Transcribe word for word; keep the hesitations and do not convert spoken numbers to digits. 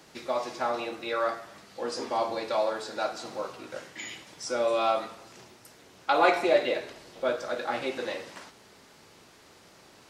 you've got Italian lira or Zimbabwe dollars, and that doesn't work either. So um, I like the idea, but I, I hate the name.